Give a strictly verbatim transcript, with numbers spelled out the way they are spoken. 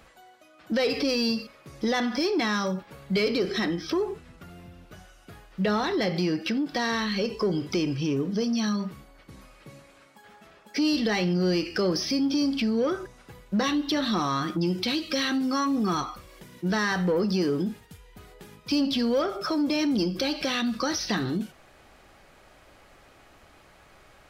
Vậy thì làm thế nào để được hạnh phúc? Đó là điều chúng ta hãy cùng tìm hiểu với nhau. Khi loài người cầu xin Thiên Chúa ban cho họ những trái cam ngon ngọt và bổ dưỡng, Thiên Chúa không đem những trái cam có sẵn.